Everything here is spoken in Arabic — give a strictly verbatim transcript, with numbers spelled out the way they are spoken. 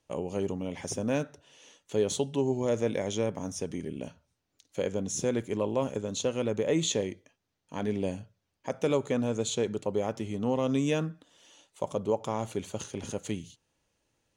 أو غيره من الحسنات فيصده هذا الإعجاب عن سبيل الله. فإذا السالك إلى الله إذا انشغل بأي شيء عن الله حتى لو كان هذا الشيء بطبيعته نورانيا فقد وقع في الفخ الخفي.